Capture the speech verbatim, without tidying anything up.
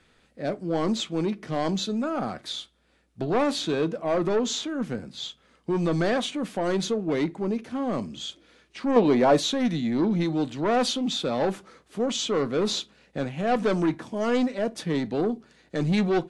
at once when he comes and knocks. Blessed are those servants whom the master finds awake when he comes. Truly, I say to you, he will dress himself for service and have them recline at table, and he will